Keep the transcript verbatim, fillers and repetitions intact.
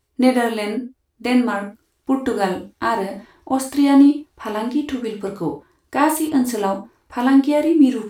Netherland, Denmark, पुर्तगाल आरो अस्ट्रियानि फालांगि थुबिलफोरखौ गासै ओनसोलाव फालांगियारि मिरुफोर